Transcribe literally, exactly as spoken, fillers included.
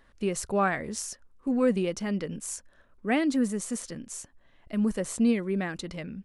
The esquires, who were the attendants, ran to his assistance, and with a sneer remounted him.